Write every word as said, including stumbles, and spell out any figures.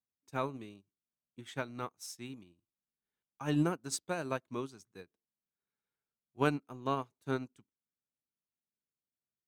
Tell me, you shall not see me. I'll not despair like Moses did. When Allah turned to